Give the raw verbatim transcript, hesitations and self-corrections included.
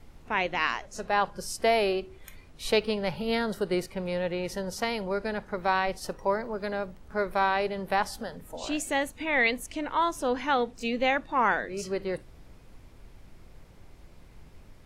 that. It's about the state shaking the hands with these communities and saying we're going to provide support, we're going to provide investment for She it. says parents can also help do their part. Read with your